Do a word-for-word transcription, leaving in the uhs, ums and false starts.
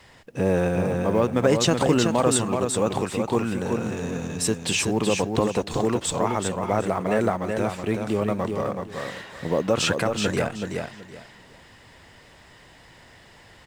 آه، ما بق- ما بقتش ادخل الماراثون اللي كنت بدخل فيه كل آه، ست شهور. ده بطلت ادخله بصراحة، لان بعد العملية اللي عملتها في رجلي وانا ما ب- ما بقدرش اكمل يعني.